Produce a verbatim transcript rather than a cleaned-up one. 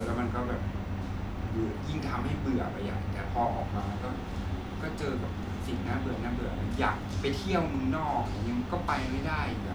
แล้วมันก็แบบยิ่งทำให้เบื่อไปใหญ่แต่พอออกมาก็ก็เจอกับสิ่งน่าเบื่อน่าเบื่ออยากไปเที่ยวเมืองนอกยังก็ไปไม่ได้